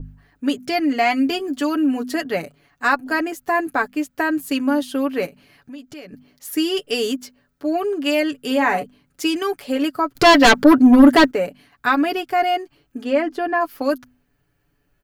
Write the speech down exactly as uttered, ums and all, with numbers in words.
ᱢᱤᱫᱴᱮᱱ landing zone ᱢᱩᱪᱟᱹᱫ ᱨᱮ ᱟᱯᱷᱜᱟᱱᱤᱥᱛᱟᱱᱼᱯᱟᱠᱤᱥᱛᱟᱱ ᱥᱤᱢᱟᱹ ᱥᱩᱨ ᱨᱮ ᱢᱤᱫᱴᱮᱱ ᱥᱤ ᱮᱭᱤᱪ ᱯᱩᱱ ᱜᱮᱞ ᱮᱭᱟᱭ ᱪᱤᱱᱩᱠ ᱦᱮᱞᱤᱠᱟᱯᱴᱟᱨ ᱨᱟᱹᱯᱩᱫ ᱧᱩᱨ ᱠᱟᱛᱮ ᱟᱢᱮᱨᱤᱠᱟ ᱨᱮᱱ ᱜᱮᱞ ᱡᱚᱱᱟ ᱯᱷᱟᱹᱫ